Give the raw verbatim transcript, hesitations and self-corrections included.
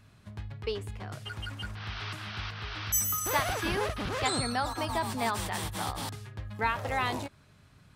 Base coat. Step two, get your Milk Makeup nail stencil. Wrap it around your